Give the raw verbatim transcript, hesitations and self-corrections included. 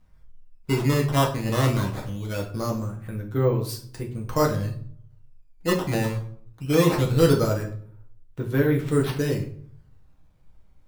If you're talking an unknown battle without Mama and the girls taking part in it, what's more, the girls had heard about it the very first day.